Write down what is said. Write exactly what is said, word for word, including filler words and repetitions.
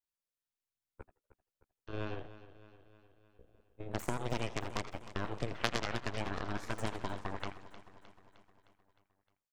إمم. بس هو قدر يعتمد على ممكن حاجة له علاقة بيها مع مؤسسات زي ما أنت قُلت والّا حاجة.